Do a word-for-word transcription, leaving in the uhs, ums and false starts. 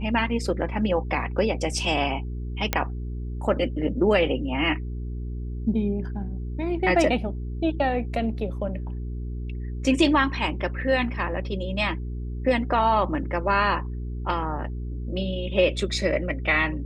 ให้มากที่สุดแล้วถ้ามีโอกาสก็อยากจะแชร์ให้กับคนอื่นๆด้วยอะไรเงี้ยดีค่ะพี่พี่อาจจะไปกันกับพี่กันกันกี่คนคะจริงๆวางแผนกับเพื่อนค่ะแล้วทีนี้เนี่ยเพื่อนก็เหมือนกับว่าเอ่อมีเหตุฉุกเฉินเหมือนกัน